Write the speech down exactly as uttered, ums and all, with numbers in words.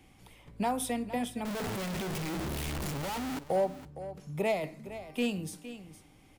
Now sentence number twenty-three. One of great kings